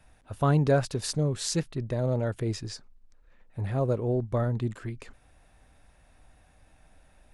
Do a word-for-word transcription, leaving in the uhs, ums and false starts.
A fine dust of snow sifted down on our faces, and how that old barn did creak.